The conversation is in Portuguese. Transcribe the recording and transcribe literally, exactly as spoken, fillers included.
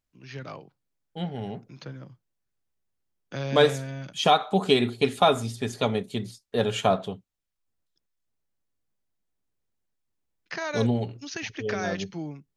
no geral, Uhum. entendeu? Mas É, chato por quê? O que que ele fazia especificamente que ele era chato? Eu Cara, não, não sei não entendo explicar, é nada. tipo.